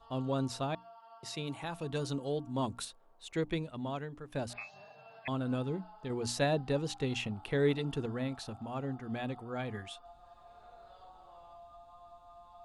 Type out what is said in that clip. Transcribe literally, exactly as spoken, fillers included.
On one side, seen half a dozen old monks stripping a modern professor. On another, there was sad devastation carried into the ranks of modern dramatic writers.